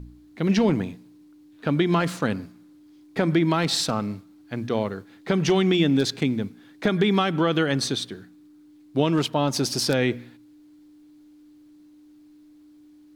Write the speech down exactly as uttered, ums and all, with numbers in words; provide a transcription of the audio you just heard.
Come and join me. Come be my friend. Come be my son and daughter. Come join me in this kingdom. Come be my brother and sister. One response is to say,